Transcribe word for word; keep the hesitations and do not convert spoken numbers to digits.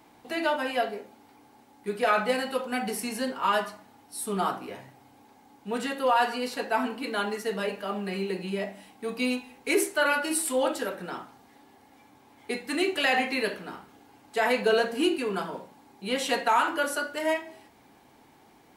देगा भाई आगे, क्योंकि आद्या ने तो अपना डिसीजन आज सुना दिया है। मुझे तो आज ये शैतान की नानी से भाई कम नहीं लगी है, क्योंकि इस तरह की सोच रखना, इतनी क्लैरिटी रखना, चाहे गलत ही क्यों ना हो, ये शैतान कर सकते हैं,